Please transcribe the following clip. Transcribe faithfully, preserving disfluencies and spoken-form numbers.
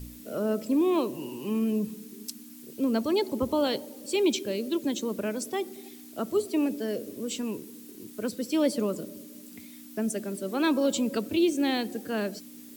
К нему, ну, на планетку попала семечко и вдруг начало прорастать. Опустим это, в общем, распустилась роза, в конце концов. Она была очень капризная, такая...